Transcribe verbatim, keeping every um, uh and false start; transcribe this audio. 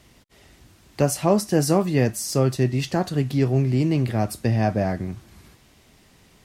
Das Haus der Sowjets sollte die Stadtregierung Leningrads beherbergen.